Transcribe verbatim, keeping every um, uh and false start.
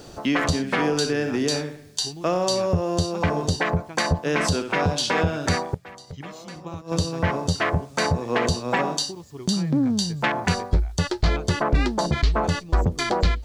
You can feel it in the air. Oh, it's a passion. Oh,